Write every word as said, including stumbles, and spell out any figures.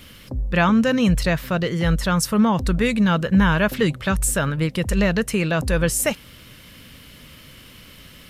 Branden inträffade i en transformatorbyggnad nära flygplatsen, vilket ledde till att över sex